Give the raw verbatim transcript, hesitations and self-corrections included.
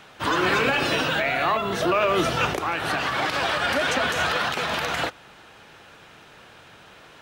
Relentlessly on slows.